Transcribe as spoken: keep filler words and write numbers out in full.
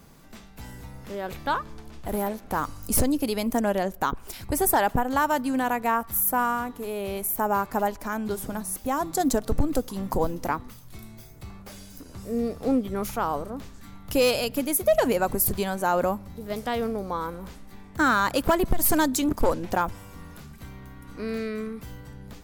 Realtà? Realtà, i sogni che diventano realtà. Questa storia parlava di una ragazza che stava cavalcando su una spiaggia. A un certo punto chi incontra? Un, un dinosauro. Che, che desiderio aveva questo dinosauro? Diventare un umano. Ah, e quali personaggi incontra? Mm,